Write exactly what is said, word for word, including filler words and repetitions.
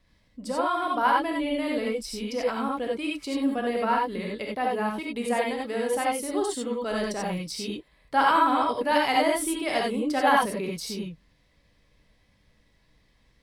जँ अहाँ बादमे निर्णय लैत छी जे अहाँ प्रतीक चिह्न बनयबाक लेल एकटा ग्राफिक डिजाइनक व्यवसाय सेहो शुरू करय चाहैत छी तँ अहाँ ओकरा एल एल सी के अधीन चला सकैत छी।